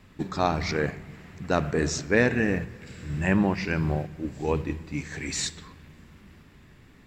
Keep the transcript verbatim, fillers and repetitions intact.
kaže da bez vere ne možemo ugoditi Hristu.